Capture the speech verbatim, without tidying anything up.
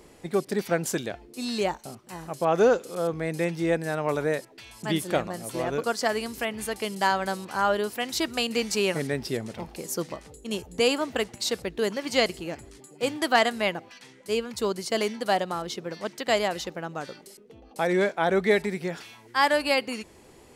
എനിക്ക് ഒത്തിരി ഫ്രണ്ട്സ് ഇല്ല ഇല്ല അപ്പൊ അത് മെയിൻറ്റെയിൻ ചെയ്യാൻ ഞാൻ വളരെ വീക്കാണ്. അപ്പൊ കുറച്ചധികം ഫ്രണ്ട്സ് ഒക്കെ ഉണ്ടാവണം, ആ ഒരു ഫ്രണ്ട്ഷിപ്പ് മെയിൻറ്റെയിൻ ചെയ്യണം. മെയിൻറ്റെയിൻ ചെയ്യാൻ പറ്റും. Okay, super. ഇനി ദൈവം പ്രത്യക്ഷപ്പെട്ടു എന്ന് വിചാരിക്കുക, എന്ത് വരം വേണം? ദൈവം ചോദിച്ചാൽ എന്ത് വരം ആവശ്യപ്പെടും? ഒറ്റ കാര്യം ആവശ്യപ്പെടാൻ പാടുള്ളൂ. ആരോഗ്യമായിട്ടിരിക്കുക. ആരോഗ്യമായിട്ടിരിക്കുക.